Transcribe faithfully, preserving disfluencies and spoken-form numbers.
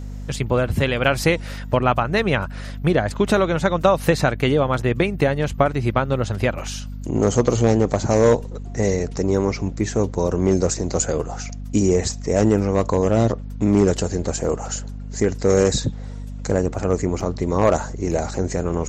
sin poder celebrarse por la pandemia. Mira, escucha lo que nos ha contado César, que lleva más de veinte años participando en los encierros. Nosotros el año pasado eh, teníamos un piso por mil doscientos euros y este año nos va a cobrar mil ochocientos euros. Cierto es que el año pasado lo hicimos a última hora y la agencia no nos